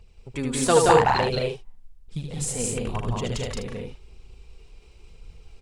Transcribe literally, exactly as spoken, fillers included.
do so badly," he essayed apologetically.